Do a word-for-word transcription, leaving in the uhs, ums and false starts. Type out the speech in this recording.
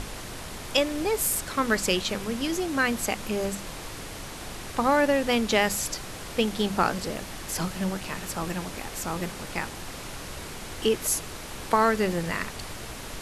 in this conversation, we're using mindset is farther than just thinking positive. It's all going to work out. It's all going to work out. It's all going to work out. It's farther than that.